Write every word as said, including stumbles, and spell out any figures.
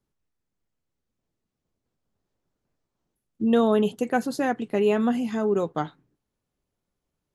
No, en este caso se aplicaría más es a Europa.